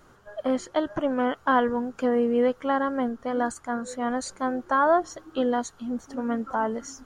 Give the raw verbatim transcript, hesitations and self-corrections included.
Es el primer álbum que divide claramente las canciones cantadas y las instrumentales.